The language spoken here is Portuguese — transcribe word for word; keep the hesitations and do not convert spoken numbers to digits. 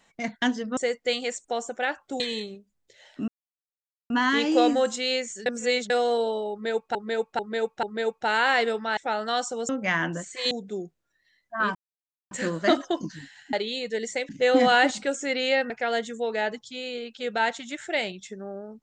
Você tem resposta para tudo. Mas... E como diz, diz o meu pai, meu pai, meu pai, meu pai, meu marido fala, nossa, você é tudo. Ah, então, marido, ele sempre, eu acho que eu seria aquela advogada que, que bate de frente, não,